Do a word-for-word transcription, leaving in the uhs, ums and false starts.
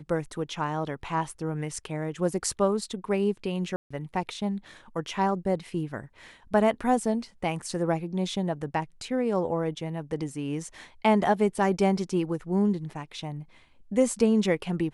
birth to a child or passed through a miscarriage was exposed to grave danger of infection or childbed fever, but at present, thanks to the recognition of the bacterial origin of the disease and of its identity with wound infection, this danger can be